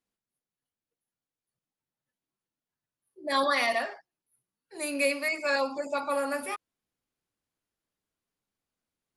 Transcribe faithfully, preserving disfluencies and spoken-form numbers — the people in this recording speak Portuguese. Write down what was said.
Não era. Ninguém pensou, o pessoal falando assim: